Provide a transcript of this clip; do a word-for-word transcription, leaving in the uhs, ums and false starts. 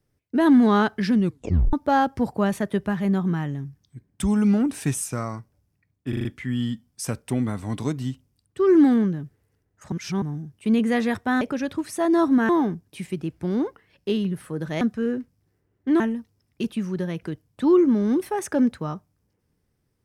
Ben moi, je ne comprends pas pourquoi ça te paraît normal. Tout le monde fait ça. Et puis, ça tombe un vendredi. Tout le monde. Franchement, tu n'exagères pas et que je trouve ça normal. Tu fais des ponts et il faudrait un peu normal. Et tu voudrais que tout le monde fasse comme toi.